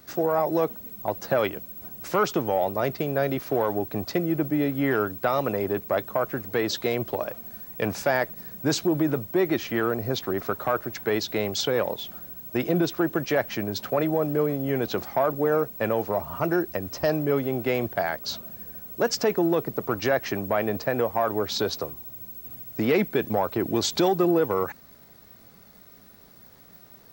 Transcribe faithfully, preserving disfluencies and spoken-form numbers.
For outlook, I'll tell you. First of all, nineteen ninety-four will continue to be a year dominated by cartridge-based gameplay. In fact, this will be the biggest year in history for cartridge-based game sales. The industry projection is twenty-one million units of hardware and over one hundred ten million game packs. Let's take a look at the projection by Nintendo Hardware System. The eight bit market will still deliver